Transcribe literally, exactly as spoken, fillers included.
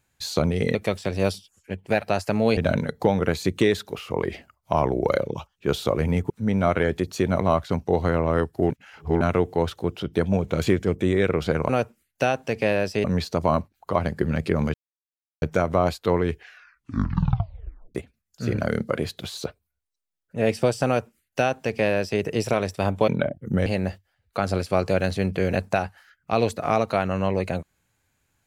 Niin jos nyt vertaa sitä muihin. Meidän kongressikeskus oli alueella, jossa oli niin kuin minareetit siinä Laakson pohjalla, joku hullan rukouskutsut ja muuta. Silti oltiin Jerusaleemissa. No, tämä tekee siitä. Mistä vaan kaksikymmentä kilometriä. Tämä väestö oli siinä mm. ympäristössä. Ja eikö voisi sanoa, että tämä tekee siitä Israelista vähän poikkeavaa kansallisvaltioiden syntyyn, että alusta alkaen on ollut ikään kuin